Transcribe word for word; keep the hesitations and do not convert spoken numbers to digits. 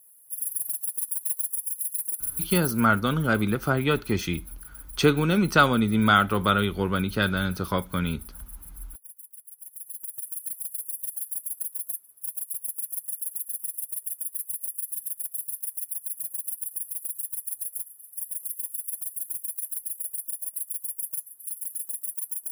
یکی از مردان قبیله فریاد کشید: چگونه می توانید این مرد را برای قربانی کردن انتخاب کنید؟